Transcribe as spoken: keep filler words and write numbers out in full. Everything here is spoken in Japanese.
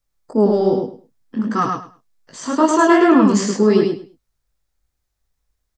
こう、なんか、探されるのにすごい